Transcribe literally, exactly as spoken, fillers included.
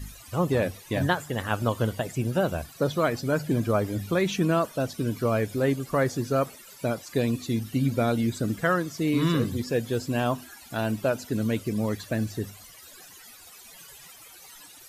Oh, yeah, yeah. And that's going to have knock-on effects even further. That's right. So that's going to drive inflation up. That's going to drive labor prices up. That's going to devalue some currencies, mm. as we said just now. And that's going to make it more expensive.